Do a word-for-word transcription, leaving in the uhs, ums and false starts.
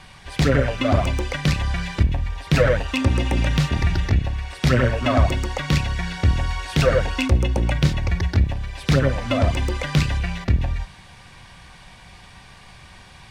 Spread now. Spread. Spread now. Spread. Spread now.